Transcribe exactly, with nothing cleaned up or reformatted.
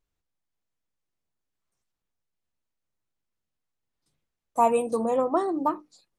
Está bien, tú me lo mandas